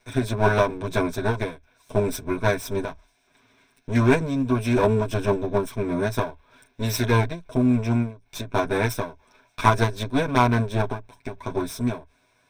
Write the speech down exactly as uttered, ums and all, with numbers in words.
히즈볼라 무장세력에 공습을 가했습니다. 유엔 인도주의 업무조정국은 성명에서 이스라엘이 공중육지 바다에서 가자지구의 많은 지역을 폭격하고 있으며